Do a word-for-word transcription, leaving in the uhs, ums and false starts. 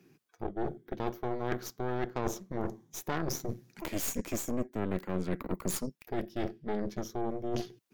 Tabii. Platformlar kısmı öyle kalsın mı? İster misin? Kes, kesinlikle öyle kalacak o kısım. Peki. Benim için sorun değil.